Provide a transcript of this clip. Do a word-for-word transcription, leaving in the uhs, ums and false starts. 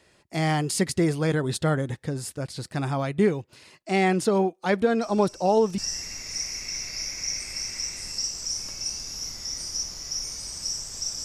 And six days later, we started because that's just kind of how I do. And so I've done almost all of the...